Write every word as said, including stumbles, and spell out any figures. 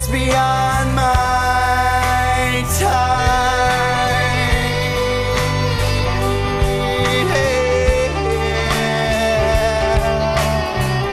beyond my time.